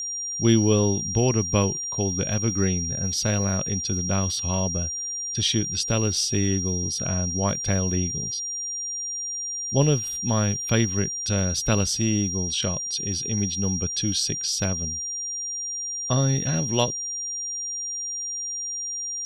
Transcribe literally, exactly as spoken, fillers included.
We will board a boat called the Evergreen and sail out into the Dowse Harbour to shoot the Steller's sea eagles and white-tailed eagles. One of my favourite uh, Steller sea eagle shots is image number two six seven. I have lots